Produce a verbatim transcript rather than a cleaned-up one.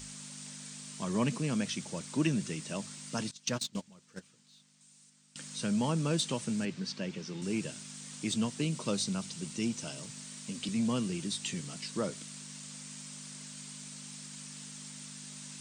Ironically, I'm actually quite good in the detail, but it's just not my preference. So my most often made mistake as a leader is not being close enough to the detail and giving my leaders too much rope.